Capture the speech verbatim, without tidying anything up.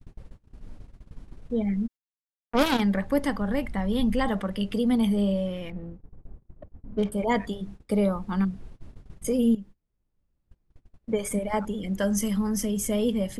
Bien. Bien, respuesta correcta, bien, claro, porque crímenes de, de Cerati, creo, ¿o no? Sí, de Cerati, entonces once y seis de